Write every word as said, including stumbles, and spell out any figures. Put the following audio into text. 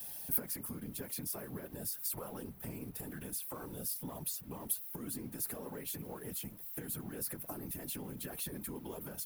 Effects include injection site redness, swelling, pain, tenderness, firmness, lumps, bumps, bruising, discoloration, or itching. There's a risk of unintentional injection into a blood vessel.